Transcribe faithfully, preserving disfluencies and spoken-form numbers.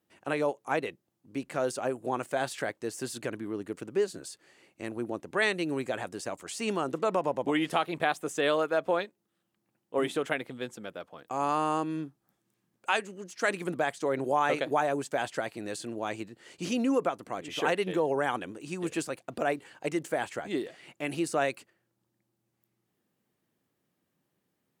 And I go, I did, because I want to fast track this. This is going to be really good for the business. And we want the branding, and we got to have this out for SEMA, and the blah, blah, blah, blah. Were you talking past the sale at that point? Or are you still trying to convince him at that point? Um, I was trying to give him the backstory and why okay. why I was fast tracking this and why he did. He knew about the project. Sure, so I didn't yeah. go around him. He was yeah. just like, but I, I did fast track. Yeah, yeah. And he's like,